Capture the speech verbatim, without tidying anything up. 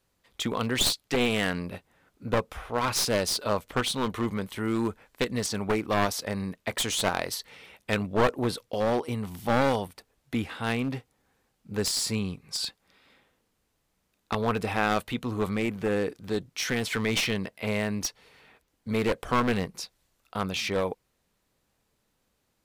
to understand the process of personal improvement through fitness and weight loss and exercise, and what was all involved behind the scenes. I wanted to have people who have made the, the transformation and made it permanent on the show.